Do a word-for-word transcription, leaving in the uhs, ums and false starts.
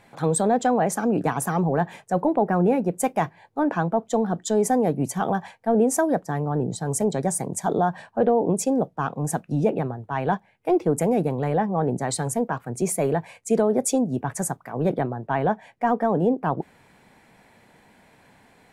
騰訊咧將會喺三月廿三號咧就公布舊年嘅業績嘅。按彭博綜合最新嘅預測啦，舊年收入就係按年上升咗一成七啦，去到五千六百五十二億人民幣啦。經調整嘅盈利咧，按年就係上升百分之四啦，至到一千二百七十九億人民幣啦，較舊年大